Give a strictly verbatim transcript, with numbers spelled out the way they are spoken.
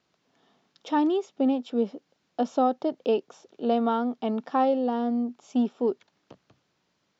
Chinese Spinach with Assorted Eggs Lemang and Kai Lan Seafood